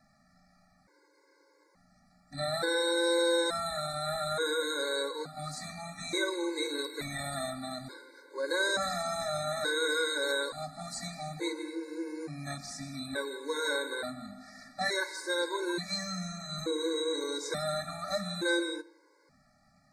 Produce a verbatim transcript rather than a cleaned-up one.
لا أقسم بيوم القيامة ولا أقسم بالنفس اللوامة أيحسب الإنسان أن لن